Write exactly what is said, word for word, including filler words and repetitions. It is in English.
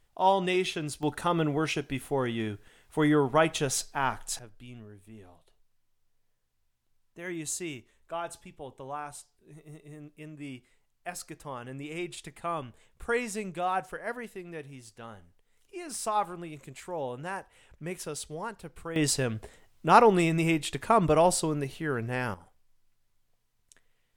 All nations will come and worship before you, for your righteous acts have been revealed. There you see God's people at the last, in, in the eschaton, in the age to come, praising God for everything that he's done. He is sovereignly in control, and that makes us want to praise him, not only in the age to come, but also in the here and now.